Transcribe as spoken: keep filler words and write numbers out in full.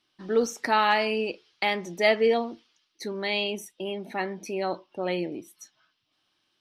Blue Sky and Devil to May's Infantile playlist.